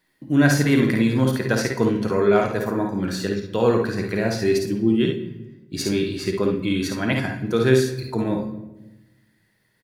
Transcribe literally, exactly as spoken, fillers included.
una serie de mecanismos que te hace controlar de forma comercial todo lo que se crea, se distribuye y se, y se, y se maneja. Entonces, como